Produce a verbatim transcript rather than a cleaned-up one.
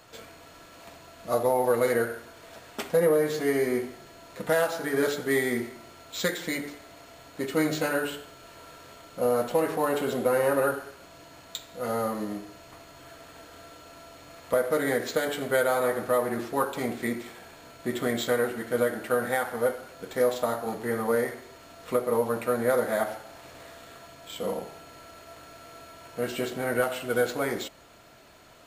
I'll go over later. Anyways, the capacity, this would be six feet between centers, uh, twenty-four inches in diameter. Um, by putting an extension bed on, I can probably do fourteen feet between centers because I can turn half of it. The tailstock won't be in the way. Flip it over and turn the other half. So there's just an introduction to this lathe.